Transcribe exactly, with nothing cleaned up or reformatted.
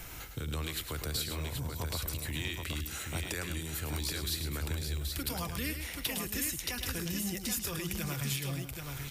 dans l'exploitation en particulier, et puis à terme l'uniformiser aussi le matériel. Peut-on rappeler quelles étaient ces quatre lignes historiques dans la région ?